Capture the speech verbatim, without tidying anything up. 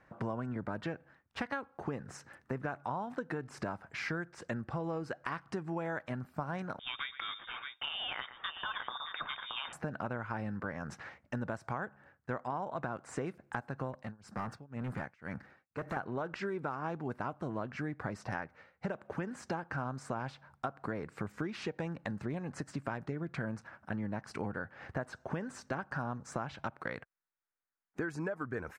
Blowing your budget? Check out Quince. They've got all the good stuff, shirts and polos, activewear, and fine than other high-end brands. And the best part? They're all about safe, ethical, and responsible manufacturing. Get that luxury vibe without the luxury price tag. Hit up quince.com slash upgrade for free shipping and three sixty-five day returns on your next order. That's quince.com slash upgrade. There's never been a